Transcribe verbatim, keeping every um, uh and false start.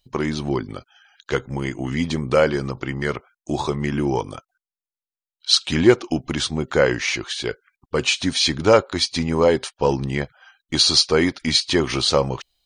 произвольно, как мы увидим далее, например, у хамелеона. Скелет у пресмыкающихся почти всегда костеневает вполне и состоит из тех же самых